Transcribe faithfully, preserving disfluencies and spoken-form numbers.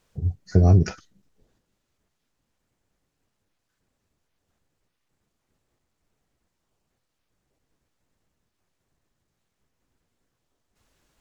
생각합니다.